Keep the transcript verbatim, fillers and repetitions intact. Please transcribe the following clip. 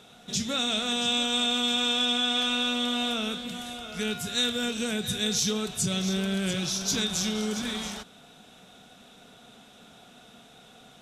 قطعه به قطعه شد تنش چجوری